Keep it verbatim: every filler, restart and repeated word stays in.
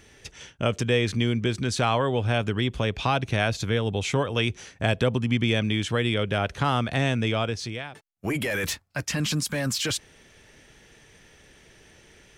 Of today's Noon Business Hour. We'll have the replay podcast available shortly at W B B M news radio dot com and the Odyssey app. We get it. Attention spans just...